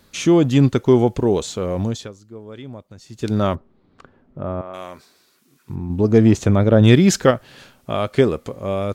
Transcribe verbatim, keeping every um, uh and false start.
Еще один такой вопрос. Мы сейчас говорим относительно э, благовестия на грани риска. Кэлеб,